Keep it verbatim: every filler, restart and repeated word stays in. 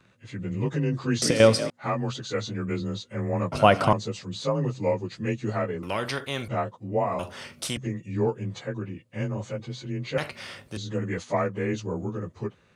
If you've been looking to increase sales, have more success in your business, and want to apply concepts from Selling with Love, which make you have a larger impact while keeping your integrity and authenticity in check, this is going to be a five days where we're going to put